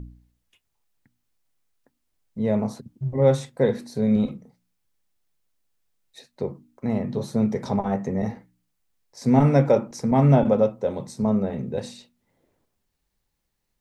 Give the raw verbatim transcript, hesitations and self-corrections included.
いや、まあ、そこれはしっかり普通に、ちょっとね、ドスンって構えてね。つまんなか、つまんない場だったらもうつまんないんだし。